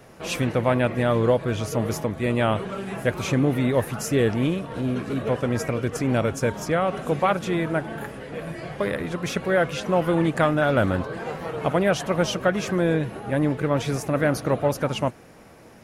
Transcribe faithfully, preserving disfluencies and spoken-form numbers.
świętowania Dnia Europy, że są wystąpienia, jak to się mówi, oficjeli i, i potem jest tradycyjna recepcja, tylko bardziej jednak, żeby się pojawił jakiś nowy, unikalny element. A ponieważ trochę szukaliśmy, ja nie ukrywam się, zastanawiałem, skoro Polska też ma